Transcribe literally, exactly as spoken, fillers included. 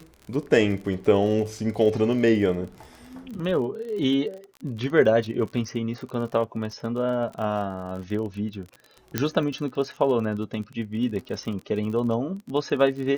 do tempo, então se encontra no meio, né? Meu, e de verdade, eu pensei nisso quando eu tava começando a, a ver o vídeo. Justamente no que você falou, né, do tempo de vida, que assim, querendo ou não, você vai viver